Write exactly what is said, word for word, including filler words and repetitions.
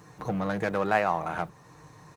ผมกำลังจะโดนไล่ออกแล้วครับ